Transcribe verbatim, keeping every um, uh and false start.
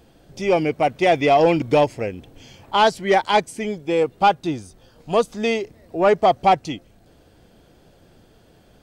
wamepatia their own girlfriend. As we are asking the parties, mostly Wiper Party,